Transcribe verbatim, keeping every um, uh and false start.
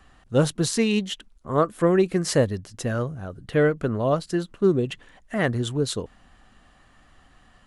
Thus besieged, Aunt Phroney consented to tell how the Terrapin lost his plumage and his whistle.